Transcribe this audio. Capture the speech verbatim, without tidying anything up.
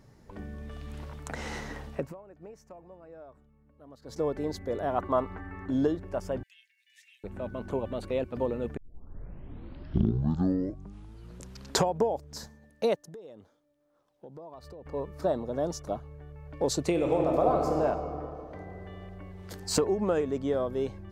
Ett vanligt misstag många gör när man ska slå ett inspel är att man lutar sig för att man tror att man ska hjälpa bollen upp. Ta bort ett ben och bara stå på främre vänstra och se till att hålla balansen där. Så omöjliggör vi